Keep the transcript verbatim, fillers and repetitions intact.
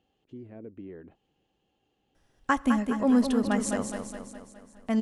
He had a beard. I think I, I, I almost do it myself. And